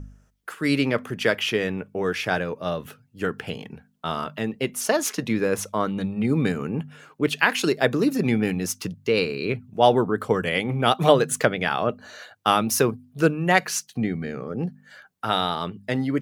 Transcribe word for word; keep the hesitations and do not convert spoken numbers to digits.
creating a projection or shadow of your pain. Uh, and it says to do this on the new moon, which actually, I believe the new moon is today while we're recording, not while it's coming out. Um, so the next new moon, um, and you would